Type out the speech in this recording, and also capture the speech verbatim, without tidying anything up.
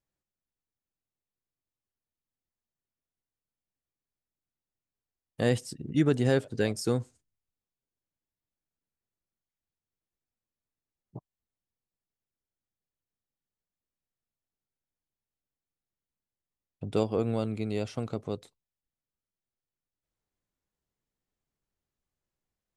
Echt? Über die Hälfte, denkst du? Und doch, irgendwann gehen die ja schon kaputt.